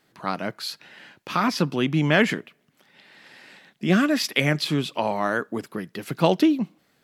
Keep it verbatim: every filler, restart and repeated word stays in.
products possibly be measured? The honest answers are with great difficulty,